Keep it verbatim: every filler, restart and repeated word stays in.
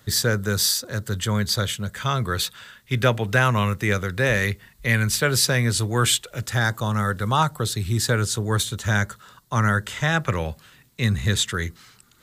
He said this at the joint session of Congress. He doubled down on it the other day, and instead of saying it's the worst attack on our democracy, he said it's the worst attack on our capital in history.